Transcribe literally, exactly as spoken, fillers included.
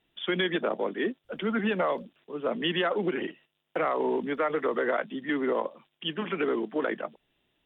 ဆွေးနွေးဖြစ်တာပေါ့လေအထူးသဖြင့်တော့ဟိုစားမီဒီယာဥပဒေအဲ့ဒါကိုမြို့သားလွှတ်တော်ဘက်ကအတည်ပြုပြီးတော့ပြည်သူ့လွှတ်တော်ဘက်ကိုပို့လိုက်တာပေါ့